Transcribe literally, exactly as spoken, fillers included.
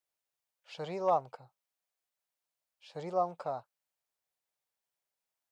Шри-Ланка, Шри-Ланка